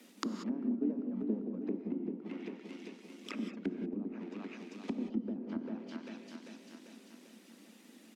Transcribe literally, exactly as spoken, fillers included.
ก็ยังทำตัวปกติ